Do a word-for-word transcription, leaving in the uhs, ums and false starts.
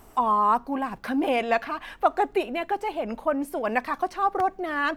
อ๋อกุหลาบเขมรเหรอคะปกติเนี่ยก็จะเห็นคนสวนนะคะเขาชอบรดน้